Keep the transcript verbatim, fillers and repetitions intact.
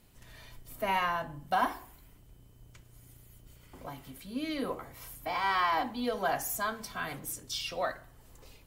Fab, like if you are fabulous, sometimes it's short.